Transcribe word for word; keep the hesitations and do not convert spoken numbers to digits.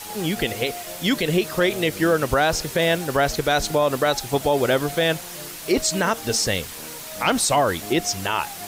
You can hate you can hate Creighton if you're a Nebraska fan, Nebraska basketball, Nebraska football, whatever fan. It's not the same. I'm sorry, it's not.